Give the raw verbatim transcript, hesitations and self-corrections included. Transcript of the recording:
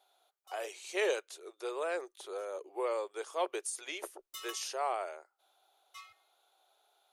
I heard the land uh, where the hobbits live, the Shire.